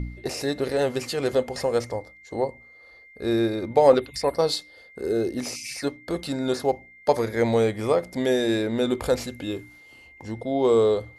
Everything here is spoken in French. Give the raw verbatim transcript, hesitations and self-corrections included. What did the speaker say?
essayer de réinvestir les vingt pour cent restantes, tu vois. Et bon, les pourcentages, euh, il se peut qu'ils ne soient pas vraiment exacts, mais, mais le principe y est. Du coup, euh,